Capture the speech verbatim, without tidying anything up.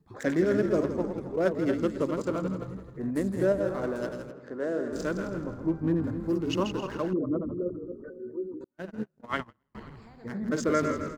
خلينا نبدأ نفكر دلوقتي خطة مثلا إن أنت على خلال سنة مطلوب منك كل شهر تحول مبلغ معين. يعني مثلا